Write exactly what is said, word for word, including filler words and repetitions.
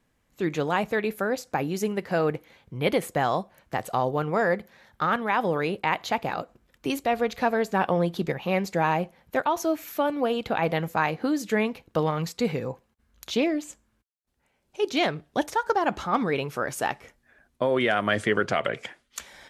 through July thirty-first by using the code KNITASPELL, that's all one word, on Ravelry at checkout. These beverage covers not only keep your hands dry, they're also a fun way to identify whose drink belongs to who. Cheers! Hey Jim, let's talk about a palm reading for a sec. Oh yeah, my favorite topic.